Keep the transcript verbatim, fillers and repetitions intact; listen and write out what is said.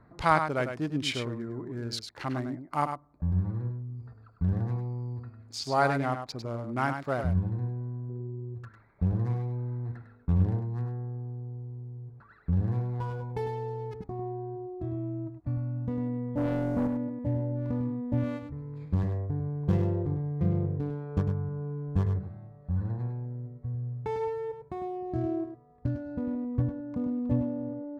part that I didn't show you is coming up, sliding up to the ninth fret.